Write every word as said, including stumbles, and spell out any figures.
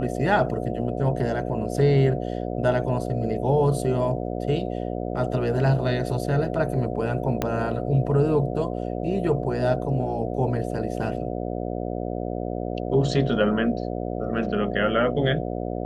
publicidad, porque yo me tengo que dar a conocer, dar a conocer mi negocio, ¿sí? A través de las redes sociales para que me puedan comprar un producto y yo pueda como comercializarlo. Uh, sí, totalmente, totalmente. Lo que he hablado con él